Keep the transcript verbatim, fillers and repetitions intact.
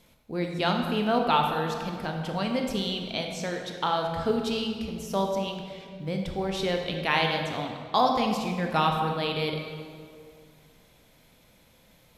where young female golfers can come join the team in search of coaching, consulting, mentorship, and guidance on all things junior golf related.